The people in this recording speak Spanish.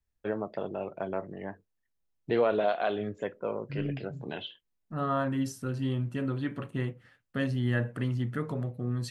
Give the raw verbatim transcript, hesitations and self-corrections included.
Quiero matar a la, a la hormiga. Digo, a la- al insecto que le quieras Mm. poner. Ah, listo, sí, entiendo, sí, porque pues sí, al principio como, como